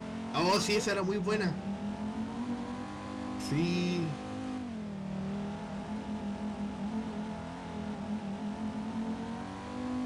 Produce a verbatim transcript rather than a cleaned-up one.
Oh, sí, esa era muy buena. Sí.